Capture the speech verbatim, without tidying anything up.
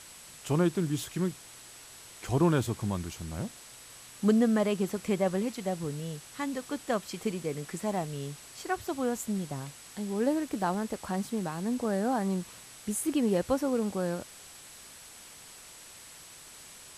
전에 있던 위스키는 결혼해서 그만두셨나요? 묻는 말에 계속 대답을 해주다 보니 한도 끝도 없이 들이대는 그 사람이 실없어 보였습니다. 아니, 원래 그렇게 남한테 관심이 많은 거예요? 아니면 미스 김이 예뻐서 그런 거예요?